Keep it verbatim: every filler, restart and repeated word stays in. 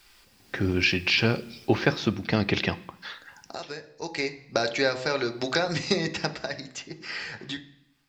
que j'ai déjà offert ce bouquin à quelqu'un. Ah ben, ok. Bah, tu as offert le bouquin, mais t'as pas été. Du...